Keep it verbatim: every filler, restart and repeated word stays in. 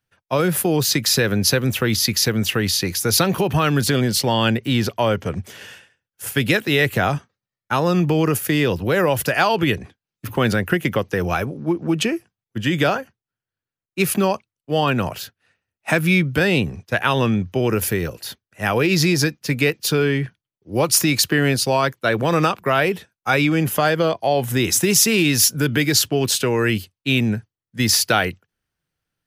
oh four six seven, seven three six, seven three six. The Suncorp Home Resilience line is open. Forget the Ekka, Allan Border Field. We're off to Albion. If Queensland cricket got their way, w- would you? Would you go? If not, why not? Have you been to Allan Border Field? How easy is it to get to? What's the experience like? They want an upgrade. Are you in favour of this? This is the biggest sports story in this state.